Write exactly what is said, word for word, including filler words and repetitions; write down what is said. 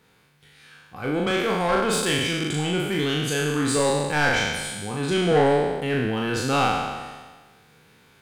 I will make a hard distinction between the feelings and the resultant actions. One is immoral and one is not.